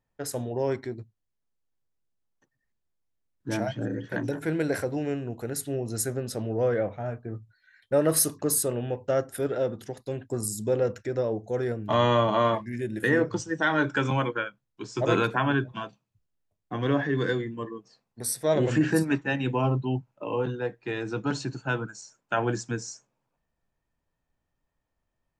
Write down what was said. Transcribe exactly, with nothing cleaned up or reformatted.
ساموراي كده. مش لا مش عارف، عارف كان ده لا. الفيلم اللي خدوه منه، كان اسمه ذا سيفن ساموراي او حاجه كده. لا، نفس القصه اللي هم بتاعت فرقه بتروح تنقذ بلد كده او قريه من اه اه. الجيوش اللي ايه فيها. القصة دي اتعملت كذا مرة فعلا، بس ات- عملت اتعملت مع، عملوها حلوة قوي المرة دي. بس فعلا كان وفي ناقص. فيلم تاني برضو اقول لك، ذا بيرسيت اوف هابينس بتاع ويل سميث.